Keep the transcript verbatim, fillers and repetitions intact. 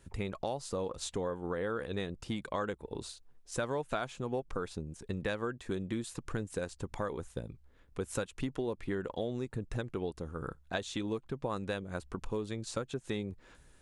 contained also a store of rare and antique articles. Several fashionable persons endeavored to induce the princess to part with them, but such people appeared only contemptible to her, as she looked upon them as proposing such a thing